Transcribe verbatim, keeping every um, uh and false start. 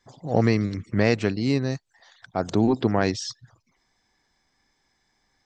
homem médio ali, né? Adulto, mas